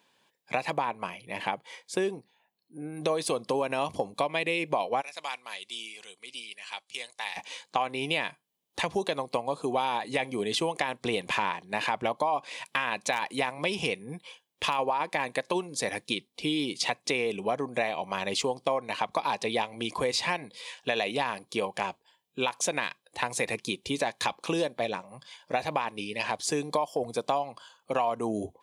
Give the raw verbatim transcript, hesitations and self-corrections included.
รัฐบาลใหม่นะครับซึ่งโดยส่วนตัวเนาะผมก็ไม่ได้บอกว่ารัฐบาลใหม่ดีหรือไม่ดีนะครับเพียงแต่ตอนนี้เนี่ยถ้าพูดกันตรงๆก็คือว่ายังอยู่ในช่วงการเปลี่ยนผ่านนะครับแล้วก็อาจจะยังไม่เห็นภาวะการกระตุ้นเศรษฐกิจที่ชัดเจนหรือว่ารุนแรงออกมาในช่วงต้นนะครับก็อาจจะยังมี question หลายๆอย่างเกี่ยวกับลักษณะทางเศรษฐกิจที่จะขับเคลื่อนไปหลังรัฐบาลนี้นะครับซึ่งก็คงจะต้องรอดู